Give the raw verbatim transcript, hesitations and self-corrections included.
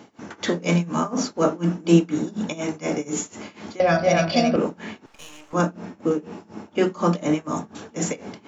to animals, what would they be? And that is giraffe and a kangaroo. What would you call the animal? That's it.